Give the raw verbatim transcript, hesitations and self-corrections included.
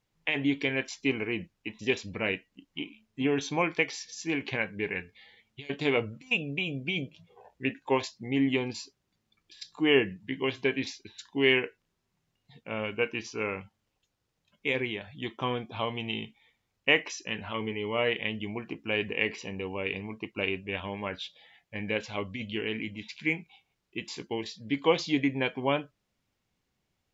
and you cannot still read. It's just bright. Your small text still cannot be read. You have to have a big, big, big, which cost millions squared, because that is square, uh, that is uh, area. You count how many x and how many y, and you multiply the x and the y and multiply it by how much, and that's how big your L E D screen it's supposed. Because you did not want